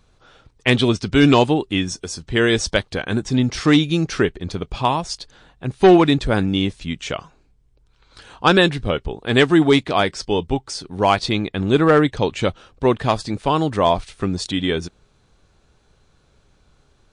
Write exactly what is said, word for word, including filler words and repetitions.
Angela's debut novel is A Superior Spectre, and it's an intriguing trip into the past and forward into our near future. I'm Andrew Popel, and every week I explore books, writing and literary culture, broadcasting Final Draft from the studios